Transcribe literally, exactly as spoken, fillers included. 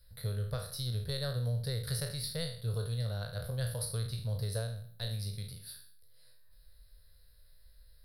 que le parti, le P L R de Montet, est très satisfait de redevenir la, la première force politique montésane à l'exécutif.